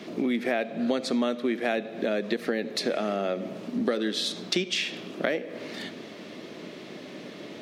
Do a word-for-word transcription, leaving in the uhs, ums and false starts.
We've had, once a month, we've had uh, different uh, brothers teach, right?